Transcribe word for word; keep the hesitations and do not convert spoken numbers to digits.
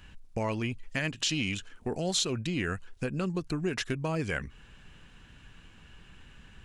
Barley and cheese were all so dear that none but the rich could buy them.